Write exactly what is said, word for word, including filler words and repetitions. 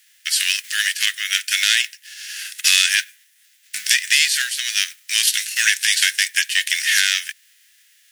So we're going to be talking about that tonight. Uh, it, th these are some of the most important things I think that you can have